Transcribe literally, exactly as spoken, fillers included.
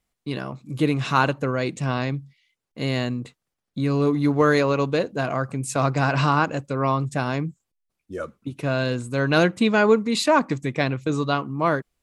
you know, getting hot at the right time. And you you worry a little bit that Arkansas got hot at the wrong time. Yep. Because they're another team I wouldn't be shocked if they kind of fizzled out in March.